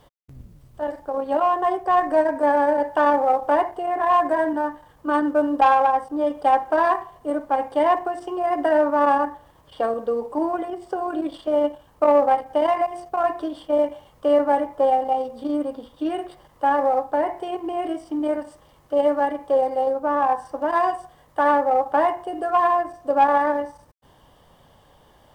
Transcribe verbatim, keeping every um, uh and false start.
Terkuyonai kagaga tawo patiragana man bundawas nyekapa irpakepas ngedava šiaudų kūlį surišė po vartelės pokišė tai varteliai žirgs žirgs tavo pati mirs mirs tai varteliai vas vas tavo pati dvas dvas